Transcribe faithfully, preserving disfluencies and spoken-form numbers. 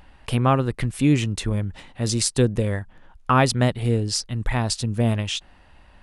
came out of the confusion to him as he stood there. Eyes met his and passed and vanished.